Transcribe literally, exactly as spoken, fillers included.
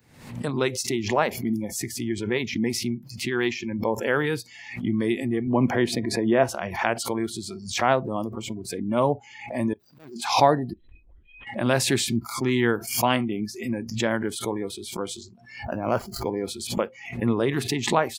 in late stage life, meaning at sixty years of age, you may see deterioration in both areas. You may, and one person could say, yes, I had scoliosis as a child. The other person would say no. And it's hard to, unless there's some clear findings in a degenerative scoliosis versus an adolescent scoliosis. But in later stage life,